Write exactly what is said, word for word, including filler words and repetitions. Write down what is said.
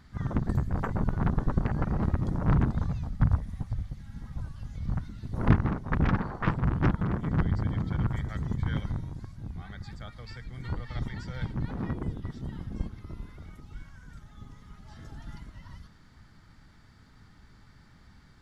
sekundu pro trafice.